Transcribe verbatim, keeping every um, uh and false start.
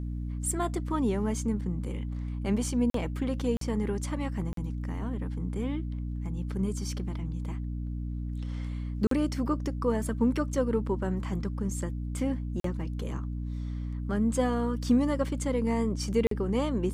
스마트폰 이용하시는 분들 엠비씨 미니 애플리케이션으로 참여 가능하니까요. 여러분들 많이 보내주시기 바랍니다. 노래 두 곡 듣고 와서 본격적으로 보밤 단독 콘서트 이어갈게요. 먼저 김윤아가 피처링한 지드래곤의